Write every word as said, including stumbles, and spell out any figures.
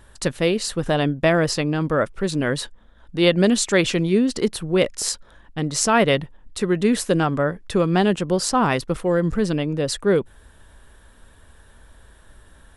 To face with an embarrassing number of prisoners, the administration used its wits and decided to reduce the number to a manageable size before imprisoning this group.